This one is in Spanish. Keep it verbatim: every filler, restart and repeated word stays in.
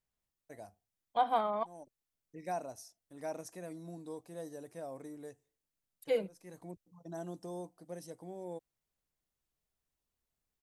Verga. Ajá, No, el Garras. El Garras que era inmundo, que a ella le quedaba horrible. ¿Te sí. acuerdas que era como todo enano, todo que parecía como